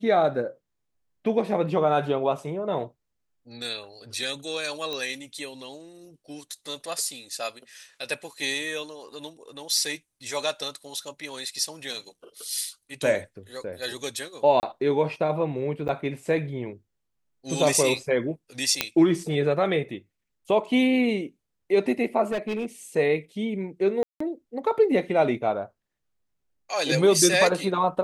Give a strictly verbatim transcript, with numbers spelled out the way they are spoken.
Kiada, tu gostava de jogar na jungle assim ou não? Não, Jungle é uma lane que eu não curto tanto assim, sabe? Até porque eu não, eu não, eu não sei jogar tanto com os campeões que são Jungle. E tu? Certo, Jo- Já certo. jogou Jungle? Ó, eu gostava muito daquele ceguinho. Tu O Lee sabe qual é o Sin. cego? Lee Sin. O Lee Sin, exatamente. Só que eu tentei fazer aquele sec, eu nu- nunca aprendi aquilo ali, cara. O Olha, o meu dedo parece que Isaac. dá uma